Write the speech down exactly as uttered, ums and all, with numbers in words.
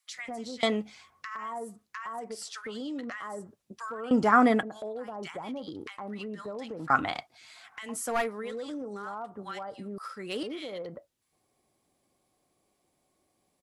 transition as as extreme as burning down an old identity and rebuilding from it. And so I really loved what you created